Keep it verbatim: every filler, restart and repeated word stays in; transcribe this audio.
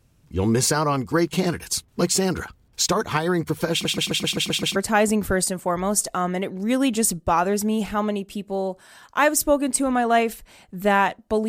you'll miss out on great candidates like Sandra. Start hiring professionals. Advertising first and foremost. Um, and it really just bothers me how many people I've spoken to in my life that believe